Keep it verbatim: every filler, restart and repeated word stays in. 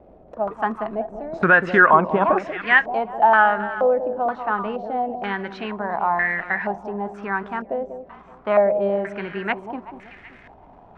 called Sunset Mixer. So that's here on campus? Yep. It's um, Fullerton College Foundation and the Chamber are, are hosting this here on campus. There is going to be Mexican